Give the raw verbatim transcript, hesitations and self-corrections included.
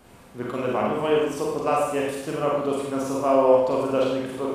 wykonywaniu. Województwo podlaskie w tym roku dofinansowało to wydarzenie